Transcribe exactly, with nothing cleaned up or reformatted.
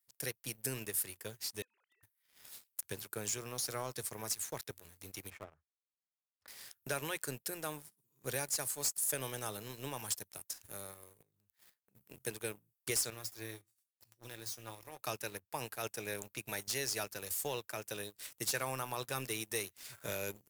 trepidând de frică și de pentru că în jurul nostru erau alte formații foarte bune din Timișoara. Dar noi cântând, am, reacția a fost fenomenală, nu, nu m-am așteptat. Uh, pentru că piesele noastre, unele sunau rock, altele punk, altele un pic mai jazzy, altele folk, altele... Deci era un amalgam de idei. Uh,